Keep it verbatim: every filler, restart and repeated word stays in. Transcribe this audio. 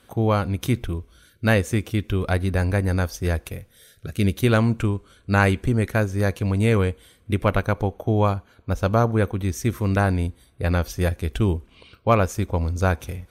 kuwa ni kitu naye si kitu ajidanganya nafsi yake. Lakini kila mtu na aipime kazi yake mwenyewe, ndipo atakapokuwa na sababu ya kujisifu ndani ya nafsi yake tu, wala si kwa mwenzake.